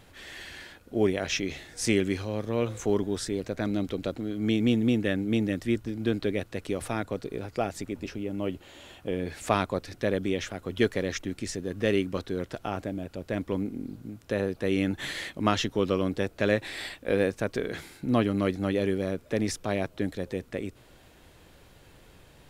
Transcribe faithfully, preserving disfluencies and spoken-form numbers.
óriási szélviharral, forgószél, tehát nem, nem tudom, tehát minden, mindent vitt, döntögette ki a fákat, hát látszik itt is, hogy ilyen nagy fákat, terebélyes fákat gyökerestül kiszedett, derékba tört, átemelte a templom tetején, a másik oldalon tette le, tehát nagyon nagy, nagy erővel teniszpályát tönkretette itt.